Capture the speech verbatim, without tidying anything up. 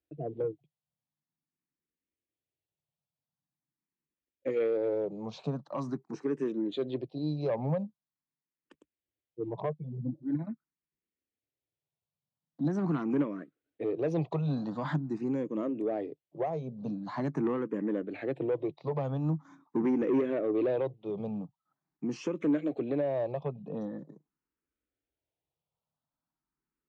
اتعلمت. آآ مشكلة قصدِك مشكلة الChatGPT عمومًا؟ والمخاطر اللي بنقابلها؟ لازم يكون عندنا وعي، آآ لازم كل ف حد فينا يكون عنده وعي، وعي بالحاجات اللي هو اللي بيعملها، بالحاجات اللي هو بيطلبها منّه وبيلاقيها أو بيلاقي رَد منّه، مش شرط إن إحنا كلّنا ناخد آآ